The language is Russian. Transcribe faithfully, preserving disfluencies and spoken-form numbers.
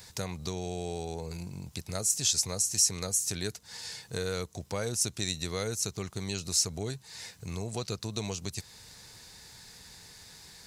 там до пятнадцати, шестнадцати, семнадцати лет э, купаются, переодеваются только между собой. Ну вот оттуда, может быть,